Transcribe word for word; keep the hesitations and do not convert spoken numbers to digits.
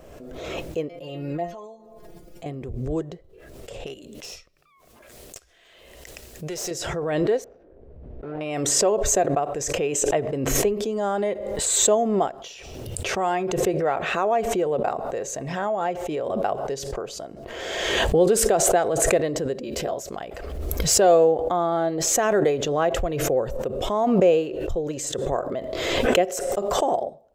in a metal and wood cage. This is horrendous. I am so upset about this case. I've been thinking on it so much, trying to figure out how I feel about this and how I feel about this person. We'll discuss that. Let's get into the details, Mike. So on Saturday, July twenty-fourth, the Palm Bay Police Department gets a call